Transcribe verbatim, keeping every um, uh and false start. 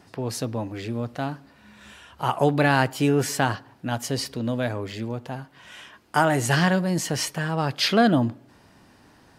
spôsobom života a obrátil sa na cestu nového života, ale zároveň sa stáva členom